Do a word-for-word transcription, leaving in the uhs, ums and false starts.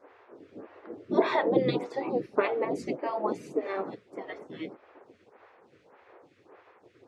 What happened next to him five minutes ago was now terrifying.